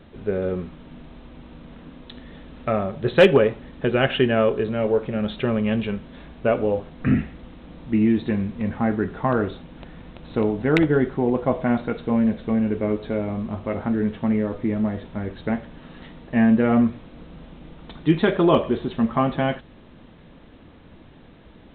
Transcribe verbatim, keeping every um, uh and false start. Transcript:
the uh, the Segway has actually now is now working on a Stirling engine that will be used in in hybrid cars. So very very cool. Look how fast that's going. It's going at about um, about one hundred twenty R P M, I, I expect. And um, do take a look. This is from Contact.